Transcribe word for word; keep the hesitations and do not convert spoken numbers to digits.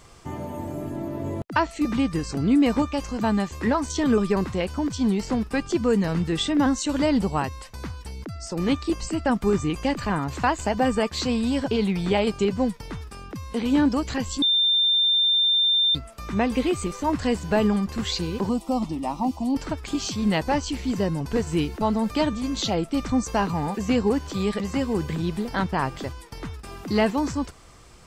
Affublé de son numéro quatre-vingt-neuf, l'ancien Lorientais continue son petit bonhomme de chemin sur l'aile droite. Son équipe s'est imposée quatre à un face à Başakşehir, et lui a été bon. Rien d'autre à signaler. Malgré ses cent treize ballons touchés, record de la rencontre, Clichy n'a pas suffisamment pesé, pendant qu'Erdinç a été transparent, zéro tir, zéro dribble, un tacle. L'avant-centre